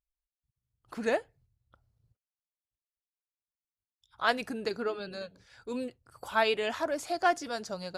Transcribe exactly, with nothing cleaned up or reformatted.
그래? 아니, 근데 그러면은 음, 과일을 하루에 세 가지만 정해가지고